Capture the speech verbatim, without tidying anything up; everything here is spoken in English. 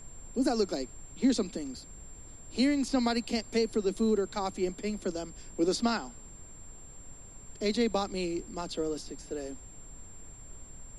What does that look like? Here's some things. Hearing somebody can't pay for the food or coffee and paying for them with a smile. A J bought me mozzarella sticks today.